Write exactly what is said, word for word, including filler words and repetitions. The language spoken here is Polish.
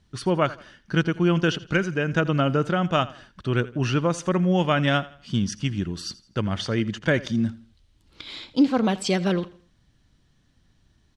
W słowach krytykują też prezydenta Donalda Trumpa, który używa sformułowania chiński wirus. Tomasz Sajewicz, Pekin. Informacja walut.